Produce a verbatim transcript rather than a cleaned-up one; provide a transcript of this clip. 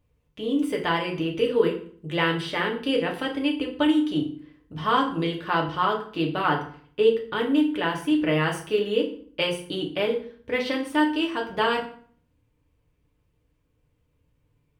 तीन सितारे देते हुए ग्लैमशैम के रफ़त ने टिप्पणी की, भाग मिल्खा भाग के बाद एक अन्य क्लासी प्रयास के लिए एस ई एल प्रशंसा के हकदार